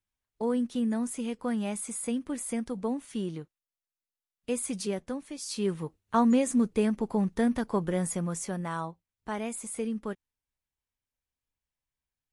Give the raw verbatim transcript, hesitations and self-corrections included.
ou em quem não se reconhece cem por cento bom filho. Esse dia tão festivo, ao mesmo tempo com tanta cobrança emocional, parece ser importante.